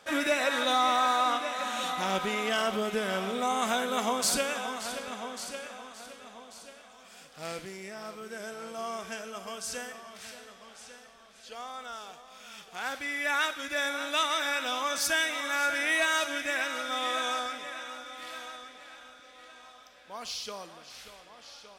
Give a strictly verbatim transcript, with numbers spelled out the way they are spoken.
أبي عبد الله الحسين أبي عبد الله الحسين جانا أبي عبد الله الحسين أبي عبد الله ما شاء الله